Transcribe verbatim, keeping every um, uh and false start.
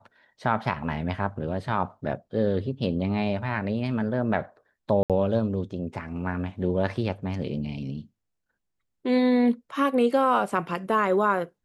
ชอบฉากไหนไหมครับหรือว่าชอบแบบเออคิดเห็นยังไงภาคนี้ให้มันเริ่มแบบโตเริ่มดูจริงจังมาไหมดูแล้วเครียดไหมหรือยังไงนี้อืมภาคนี้ก็สัมผัสได้ว่า